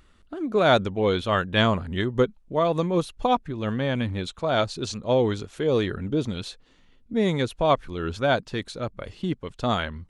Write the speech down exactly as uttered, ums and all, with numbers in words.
I'm glad the boys aren't down on you, but while the most popular man in his class isn't always a failure in business, being as popular as that takes up a heap of time.